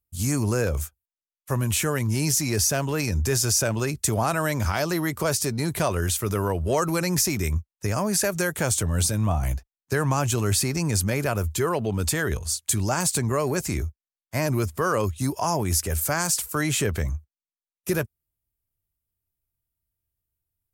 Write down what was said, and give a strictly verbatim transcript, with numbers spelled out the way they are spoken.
you live. From ensuring easy assembly and disassembly to honoring highly requested new colors for their award-winning seating, they always have their customers in mind. Their modular seating is made out of durable materials to last and grow with you. And with Burrow, you always get fast, free shipping. Get a